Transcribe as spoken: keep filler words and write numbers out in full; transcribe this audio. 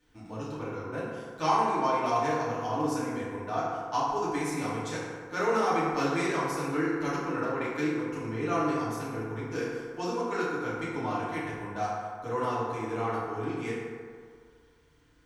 மருத்துவர்களுடன் காணொலி வாயிலாக அவர் ஆலோசனை மேற்கொண்டார். அப்போது பேசிய அமைச்சர், கொரோனாவின் பல்வேறு அம்சங்கள், தடுப்பு நடவடிக்கை மற்றும் மேலாண்மை அம்சங்கள் குறித்து பொதுமக்களுக்கு கற்பிக்குமாறு கேட்டுக்கொண்டார். கொரோனாவுக்கு எதிரான போரில்